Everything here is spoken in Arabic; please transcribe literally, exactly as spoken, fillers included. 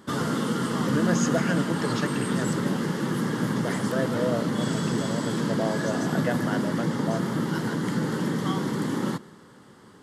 انما السباحه انا كنت بشكل فيها زمان، كنت بحبها اللي هو مره كده مره كده بقعد اجمع العمال في بعض.